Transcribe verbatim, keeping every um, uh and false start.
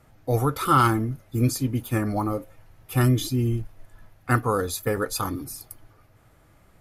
Over time, Yinsi became one of Kangxi Emperor's favorite sons.